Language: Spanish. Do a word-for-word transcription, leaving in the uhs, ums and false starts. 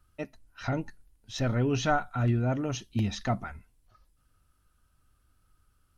Ed Hank se rehúsa a ayudarlos y escapan.